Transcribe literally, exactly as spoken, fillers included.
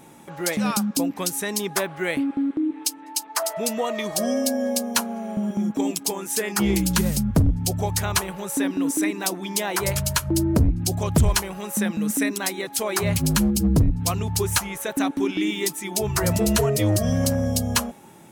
Con conseni bebre Mumoni who Con conseni Oko kame honsem no say na winya ye Oko to me honsem no say na ye to ye Wanu posi set a poli enti womre mumoni who